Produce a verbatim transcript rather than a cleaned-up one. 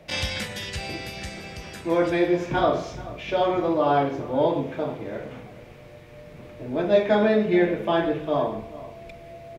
Lord, may this house shelter the lives of all who come here. And when they come in here to find it home,